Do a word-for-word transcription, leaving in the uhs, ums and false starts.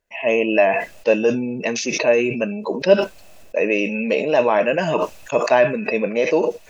hay là Tờ Linh, em xê ca mình cũng thích, tại vì miễn là bài đó nó hợp hợp tai mình thì mình nghe tốt.